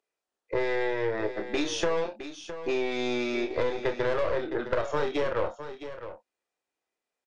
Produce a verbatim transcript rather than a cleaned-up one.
eh, Vision y el que tiene el, el brazo de hierro.